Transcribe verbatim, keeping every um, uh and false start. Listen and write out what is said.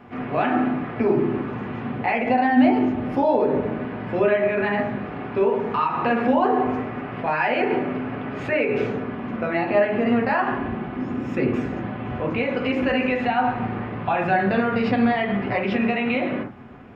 One two add करना है हमें फोर फोर ऐड करना है, तो आफ्टर फोर फाइव सिक्स, तो हम यहाँ क्या राइट करेंगे बेटा सिक्स। ओके, तो इस तरीके से आप हॉरिजॉन्टल रोटेशन में एडिशन करेंगे।